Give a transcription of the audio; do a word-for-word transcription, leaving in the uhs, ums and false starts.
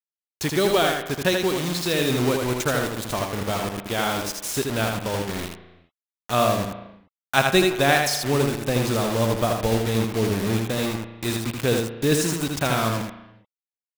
To go back, to take what you said and what, what Travis was talking about with the guys sitting out in bowl game, um, I think that's one of the things that I love about bowl games more than anything, is because this is the time